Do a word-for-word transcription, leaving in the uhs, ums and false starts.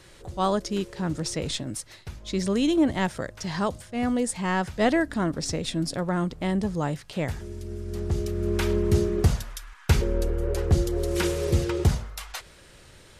Quality Conversations. She's leading an effort to help families have better conversations around end-of-life care.